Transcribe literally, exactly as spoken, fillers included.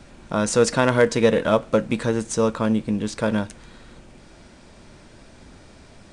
Uh, so it's kind of hard to get it up, but because it's silicone, you can just kind of